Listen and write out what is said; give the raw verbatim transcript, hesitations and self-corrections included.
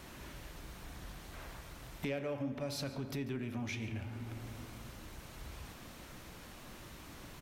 Et alors on passe à côté de l'Évangile.